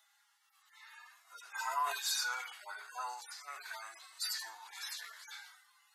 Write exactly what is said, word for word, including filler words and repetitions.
The town is served by the Bells Independent School District.